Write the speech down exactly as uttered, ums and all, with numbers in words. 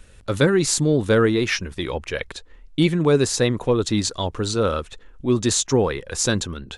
A very small variation of the object, even where the same qualities are preserved, will destroy a sentiment.